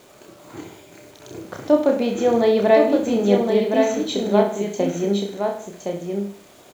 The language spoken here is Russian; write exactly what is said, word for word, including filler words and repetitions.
кто победил на евровидении две тысячи двадцать один